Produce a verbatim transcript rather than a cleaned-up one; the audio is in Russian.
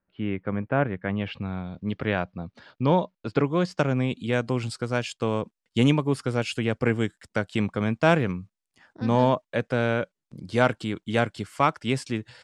такие комментарии, конечно, неприятно. Но, с другой стороны, я должен сказать, что я не могу сказать, что я привык к таким комментариям, Мгм. но это яркий, яркий факт. Если